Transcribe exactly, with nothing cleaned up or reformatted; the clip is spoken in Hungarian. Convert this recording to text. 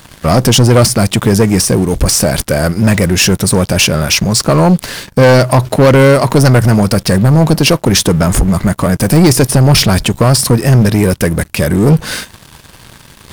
és azért azt látjuk, hogy az egész Európa szerte megerősödött az oltás ellenes mozgalom, akkor, akkor az emberek nem oltatják be magukat, és akkor is többen fognak meghalni. Tehát egész egyszerűen most látjuk azt, hogy emberi életekbe kerül,